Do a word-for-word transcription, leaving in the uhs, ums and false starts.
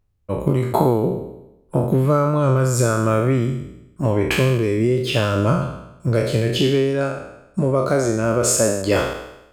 kuliko okuvaamu amazzi amabi mu bitundu ebyekyama nga kino kibeera mu bakazi n'abasajja.